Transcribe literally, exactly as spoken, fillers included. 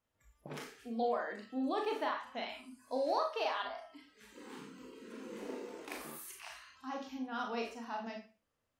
Lord, look at that thing. Look at it. I cannot wait to have my